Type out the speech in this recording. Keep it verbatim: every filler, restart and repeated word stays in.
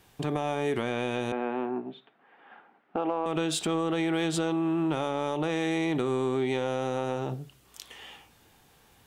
to my rest. The Lord is truly risen. Hallelujah.